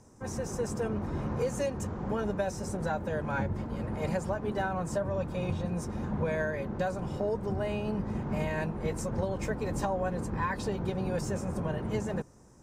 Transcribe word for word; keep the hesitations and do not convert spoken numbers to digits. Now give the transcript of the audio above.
Assist system isn't one of the best systems out there in my opinion. It has let me down on several occasions where it doesn't hold the lane and it's a little tricky to tell when it's actually giving you assistance and when it isn't.